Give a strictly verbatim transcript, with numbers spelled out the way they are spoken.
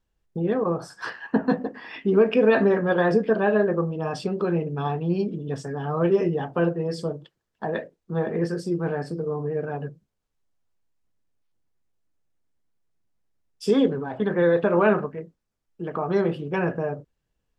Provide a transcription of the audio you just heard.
Mira vos. Igual que re- me, me resulta rara la combinación con el maní y la zanahoria, y aparte de eso, a la- me- eso sí me resulta como medio raro. Sí, me imagino que debe estar bueno porque la comida mexicana está